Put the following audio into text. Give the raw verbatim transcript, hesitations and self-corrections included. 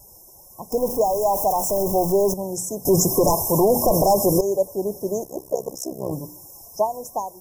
Aqui no Piauí, a operação envolveu os municípios de Piracuruca, Brasileira, Piripiri e Pedro segundo. Já no estado